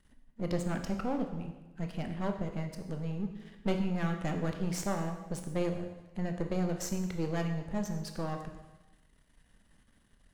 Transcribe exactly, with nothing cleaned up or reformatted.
It does not take hold of me. I can't help it, answered Levin, making out that what he saw was the bailiff, and that the bailiff seemed to be letting the peasants go off the